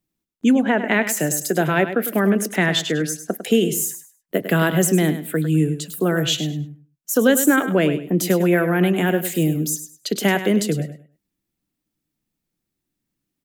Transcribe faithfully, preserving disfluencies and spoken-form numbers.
You will have access to the high-performance pastures of peace that God has meant for you to flourish in. So let's not wait until we are running out of fumes to tap into it.